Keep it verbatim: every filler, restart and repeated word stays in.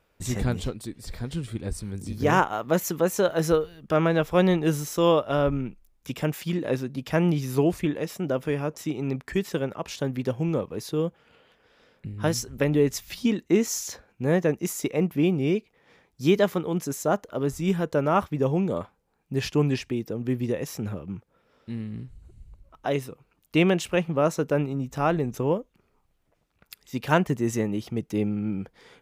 Sie kann, schon, sie, sie kann schon viel essen, wenn sie will. Ja, weißt du, weißt du, also bei meiner Freundin ist es so, ähm, die kann viel, also die kann nicht so viel essen, dafür hat sie in einem kürzeren Abstand wieder Hunger, weißt du? Mhm. Heißt, wenn du jetzt viel isst, ne, dann isst sie endwenig, jeder von uns ist satt, aber sie hat danach wieder Hunger, eine Stunde später und will wieder Essen haben. Mhm. Also, dementsprechend war es halt dann in Italien so, sie kannte das ja nicht mit dem